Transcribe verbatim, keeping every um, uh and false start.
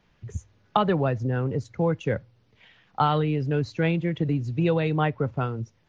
otherwise known as torture. Ali is no stranger to these V O A microphones.